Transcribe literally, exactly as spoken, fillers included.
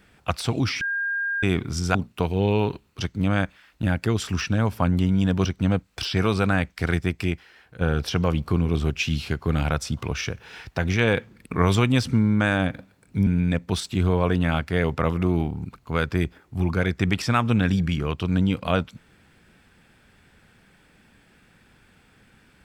A co už za toho, řekněme, nějakého slušného fandění nebo řekněme přirozené kritiky třeba výkonu rozhodčích jako na hrací ploše. Takže rozhodně jsme nepostihovali nějaké opravdu takové ty vulgarity, byť se nám to nelíbí, jo, to není, ale